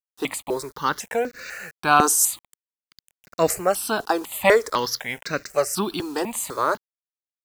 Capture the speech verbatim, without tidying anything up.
Higgs-Boson-Partikel, das auf Masse ein Feld ausgeübt hat, was so immens war,